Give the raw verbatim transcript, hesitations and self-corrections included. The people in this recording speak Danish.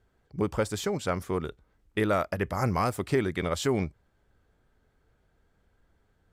mod præstationssamfundet, eller er det bare en meget forkælet generation,